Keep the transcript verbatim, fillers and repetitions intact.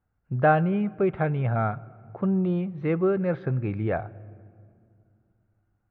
दानि पैठानीहा खुननि जेबो नेरसोन गैलिया।